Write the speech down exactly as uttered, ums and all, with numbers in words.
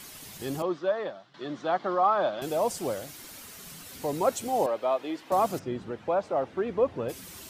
in Hosea, in Zechariah, and elsewhere. For much more about these prophecies, request our free booklet,